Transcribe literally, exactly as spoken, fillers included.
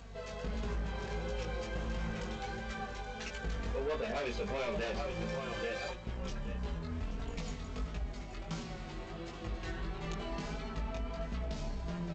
But what the hell is the point of this? What is the point of this?